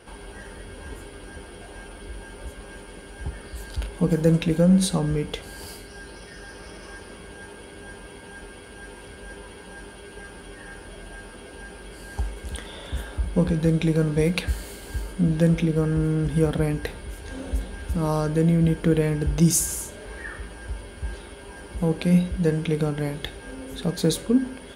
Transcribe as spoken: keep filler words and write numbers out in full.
Okay, then click on submit. Okay, then click on back, then click on your rent. Uh, then you need to rent this. Okay, then click on rent. Successful.